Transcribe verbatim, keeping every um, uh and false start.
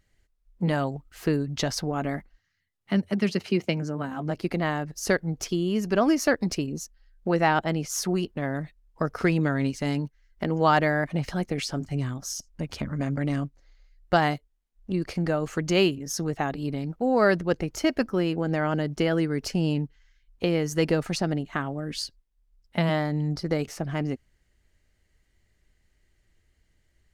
no food, just water. And there's a few things allowed. Like you can have certain teas, but only certain teas without any sweetener or cream or anything, and water. And I feel like there's something else. I can't remember now. But you can go for days without eating. Or what they typically, when they're on a daily routine, is they go for so many hours. And they sometimes